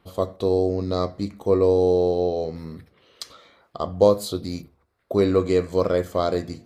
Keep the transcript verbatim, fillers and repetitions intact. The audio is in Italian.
Ho fatto un piccolo mm, abbozzo di quello che vorrei fare di